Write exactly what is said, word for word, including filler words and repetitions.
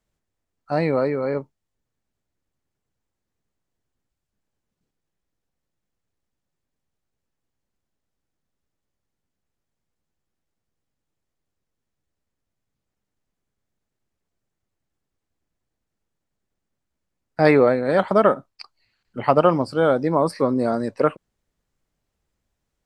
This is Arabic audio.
ايوه ايوه ايوه. ايوه ايوه، هي الحضاره، الحضاره المصريه القديمه اصلا يعني التاريخ